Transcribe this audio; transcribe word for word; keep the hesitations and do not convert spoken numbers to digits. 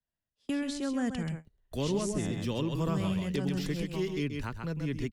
Here is your letter. করোয়াতে জল ভরা হয় এবং সেটিকে এর ঢাকনা দিয়ে ঢেকে